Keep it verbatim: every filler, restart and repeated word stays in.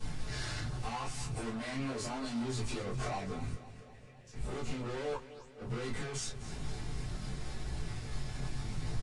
Off, the manual is only used if you have a problem. Working roll, the breakers.